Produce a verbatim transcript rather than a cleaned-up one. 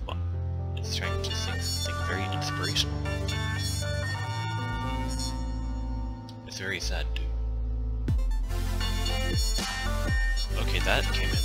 Well, it's trying to sing something very inspirational. It's very sad, too. Okay, that came in.